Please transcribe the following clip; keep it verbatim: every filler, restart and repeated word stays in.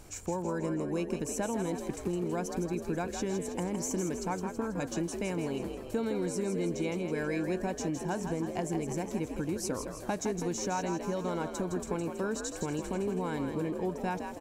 Forward in the wake of a settlement between Rust Movie Productions and cinematographer Hutchins' family. Filming resumed in January with Hutchins' husband as an executive producer. Hutchins was shot and killed on October twenty-first, twenty twenty-one, when an old-fashioned